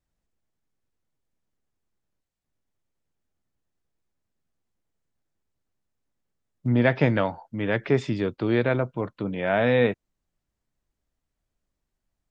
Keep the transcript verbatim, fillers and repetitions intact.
Mira que no, mira que si yo tuviera la oportunidad de